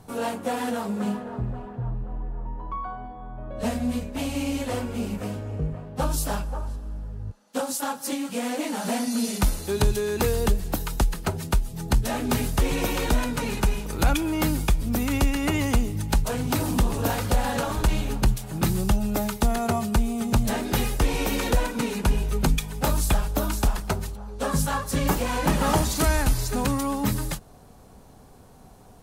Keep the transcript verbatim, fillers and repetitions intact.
Like that on me. Let me be, let me be. Don't stop, don't stop till you get enough. Let me, let me be, let me be. Let me be. When you move like that on me, when you move like that on me. Let me be, let me be. Don't stop, don't stop, don't stop till you get enough. No stress, no rules.